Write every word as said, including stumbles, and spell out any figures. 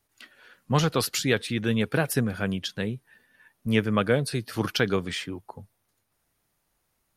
Może to sprzyjać jedynie pracy mechanicznej, nie wymagającej twórczego wysiłku